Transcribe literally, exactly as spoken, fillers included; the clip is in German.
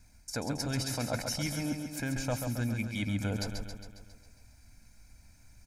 dass der Unterricht von aktiven Filmschaffenden gegeben wird.